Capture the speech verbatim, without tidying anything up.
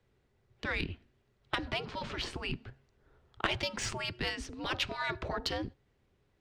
Three, I'm thankful for sleep. I think sleep is much more important